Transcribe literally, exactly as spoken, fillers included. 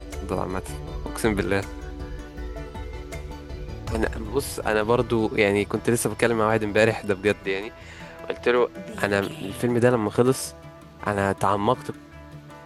ده عامة، اقسم بالله. انا بص، انا برضو يعني كنت لسه بتكلم مع واحد امبارح ده بجد يعني. قلت له انا الفيلم ده لما خلص انا تعمقت